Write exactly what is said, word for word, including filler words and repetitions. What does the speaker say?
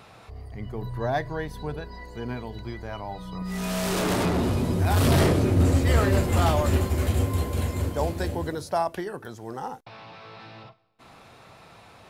and go drag race with it, then it'll do that also. That's serious power. Don't think we're going to stop here, because we're not.